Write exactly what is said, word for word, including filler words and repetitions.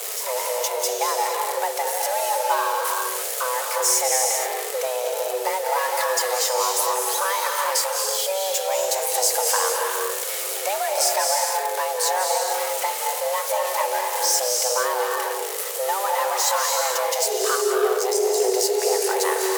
together, but the three above are considered the bedrock conservation laws that apply across a huge range of physical phenomena. They were discovered by observing that nothing ever seemed to violate them. No one ever saw energy just pop into existence or disappear, for example.